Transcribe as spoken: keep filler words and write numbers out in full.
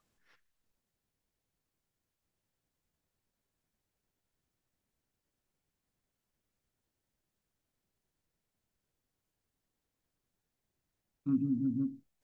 Mm, mm, mm, mm.